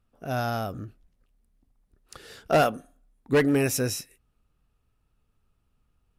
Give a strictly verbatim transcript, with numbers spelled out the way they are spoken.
Um, um, Greg Mann says,